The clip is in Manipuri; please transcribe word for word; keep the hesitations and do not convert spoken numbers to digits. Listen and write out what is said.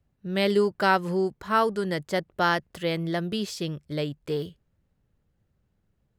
ꯃꯦꯂꯨꯀꯥꯚꯨ ꯐꯥꯎꯗꯨꯅ ꯆꯠꯄ ꯇ꯭ꯔꯦꯟ ꯂꯝꯕꯤꯁꯤꯡ ꯂꯩꯇꯦ꯫